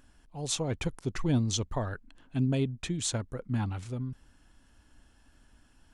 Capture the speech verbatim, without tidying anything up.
Also I took the twins apart and made two separate men of them.